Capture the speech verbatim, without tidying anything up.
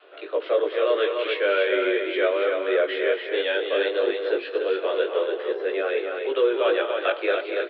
Tych obszarów zielonych dzisiaj widziałem, jak się zmieniają kolejne ulice przygotowywane do wyświetlenia i budowywania, takie jak